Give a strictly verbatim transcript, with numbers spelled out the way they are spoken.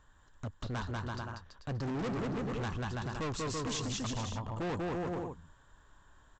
A planet, a deliberate planet, process upon board.